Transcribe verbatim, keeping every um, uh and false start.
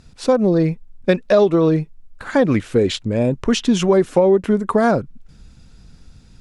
Suddenly, an elderly, kindly-faced man pushed his way forward through the crowd.